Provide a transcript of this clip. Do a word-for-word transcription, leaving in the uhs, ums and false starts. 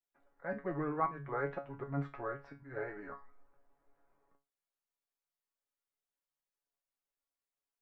and we will run it later to demonstrate the behavior.